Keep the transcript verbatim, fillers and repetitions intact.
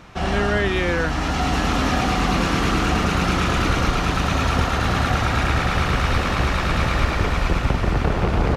New radiator.